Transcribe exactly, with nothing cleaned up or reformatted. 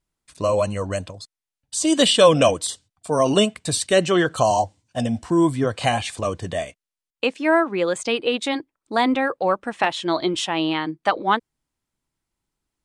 flow on your rentals. See the show notes for a link to schedule your call and improve your cash flow today. If you're a real estate agent, lender, or professional in Cheyenne that wants